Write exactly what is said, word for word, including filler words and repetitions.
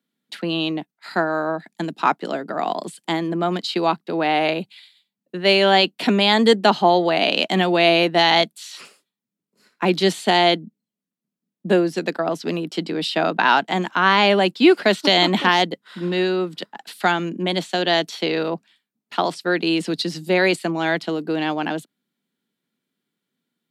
between her and the popular girls. And the moment she walked away, they like commanded the hallway in a way that I just said, those are the girls we need to do a show about. And I, like you, Kristen, had moved from Minnesota to Palos Verdes, which is very similar to Laguna when I was